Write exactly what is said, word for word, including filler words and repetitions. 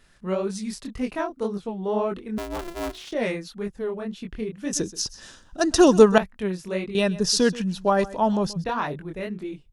Rose used to take out the little lord in the one-horse chaise with her when she paid visits, until the rector's lady and the surgeon's wife almost died with envy.